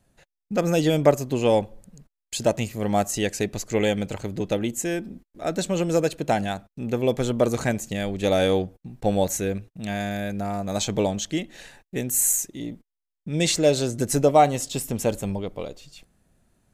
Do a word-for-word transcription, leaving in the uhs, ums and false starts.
Tam znajdziemy bardzo dużo przydatnych informacji, jak sobie poskrolujemy trochę w dół tablicy, ale też możemy zadać pytania. Deweloperzy bardzo chętnie udzielają pomocy na, na nasze bolączki, więc myślę, że zdecydowanie z czystym sercem mogę polecić.